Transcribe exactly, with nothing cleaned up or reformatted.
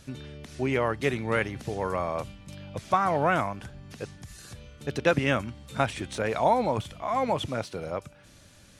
We are getting ready for uh, a final round at, at the W M, I should say. Almost, almost messed it up.